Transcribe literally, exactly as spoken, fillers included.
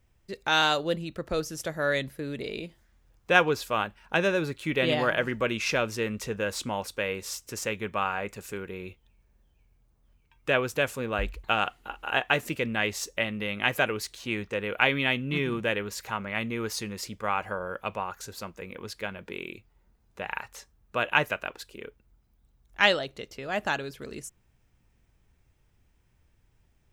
uh, when he proposes to her in Foodie. That was fun. I thought that was a cute ending yeah. where everybody shoves into the small space to say goodbye to Foodie. That was definitely like, uh, I, I think a nice ending. I thought it was cute that it, I mean, I knew mm-hmm. that it was coming. I knew as soon as he brought her a box of something, it was going to be that. But I thought that was cute. I liked it too. I thought it was really